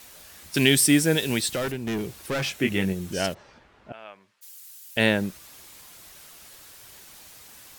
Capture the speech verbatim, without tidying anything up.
It's a new season, and we start anew, fresh beginnings. Yeah. Um, and